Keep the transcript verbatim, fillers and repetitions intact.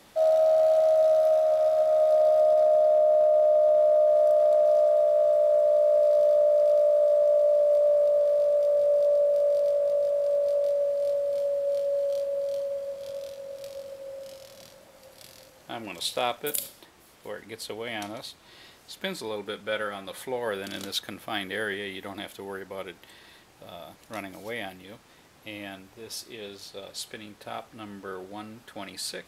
I'm going to stop it before it gets away on us. It spins a little bit better on the floor than in this confined area. You don't have to worry about it uh, running away on you. And this is uh, spinning top number one twenty-six.